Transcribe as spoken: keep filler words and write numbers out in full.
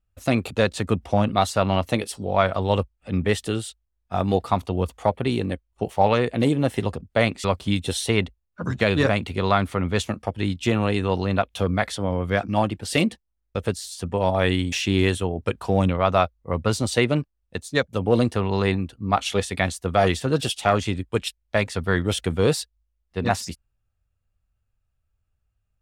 I think that's a good point, Marcel, and I think it's why a lot of investors are more comfortable with property in their portfolio. And even if you look at banks, like you just said, if you go to the yeah. bank to get a loan for an investment property, generally they'll lend up to a maximum of about ninety percent. If it's to buy shares or Bitcoin or other, or a business even, it's yep. they're willing to lend much less against the value. So that just tells you which banks are very risk averse. There yes. must be